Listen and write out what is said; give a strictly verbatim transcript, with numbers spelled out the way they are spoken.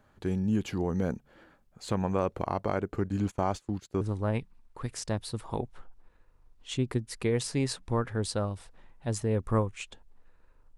Det er en niogtyve-årig mand, som har været på arbejde på et lille fastfoodsted. With the light, quick steps of hope, she could scarcely support herself as they approached.